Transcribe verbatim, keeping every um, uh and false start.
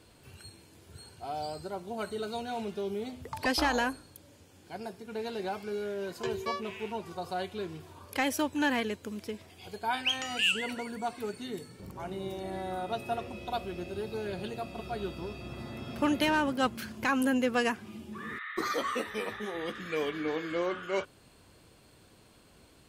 जरा गुवाहाटीला जाऊन यावं म्हणतो मी. कशाला? कारण तिकडे गेले का आपले सगळे स्वप्न पूर्ण होते असं ऐकलंय मी. काय स्वप्न राहिले तुमचे? आता काय नाही, बीएमडब्ल्यू बाकी होती आणि रस्त्याला खूप ट्रॅफिक आहे, तर एक हेलिकॉप्टर पाहिजे होतो. फोन ठेवा गप, कामधंदे बघा. No no no no